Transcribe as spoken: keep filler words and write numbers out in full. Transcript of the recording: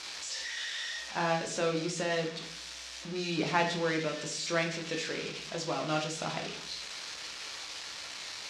Uh, so you said we had to worry about the strength of the tree as well, not just the height.